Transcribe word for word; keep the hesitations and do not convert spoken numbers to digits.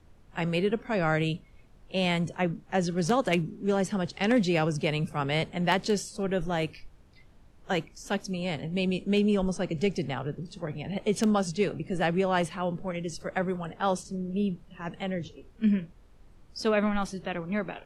I made it a priority. And I, as a result, I realized how much energy I was getting from it. And that just sort of like, like sucked me in. It made me, made me almost like addicted now to, to working at it. It's a must do because I realize how important it is for everyone else to me have energy. Mm-hmm. So everyone else is better when you're better.